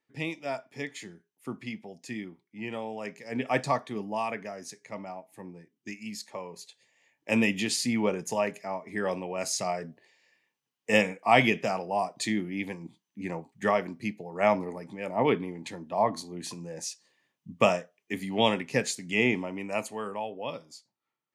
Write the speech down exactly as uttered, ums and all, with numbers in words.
paint that picture for people too. You know, like I, I talk to a lot of guys that come out from the, the East Coast and they just see what it's like out here on the West Side. And I get that a lot too, even, you know, driving people around. They're like, man, I wouldn't even turn dogs loose in this. But if you wanted to catch the game, I mean, that's where it all was.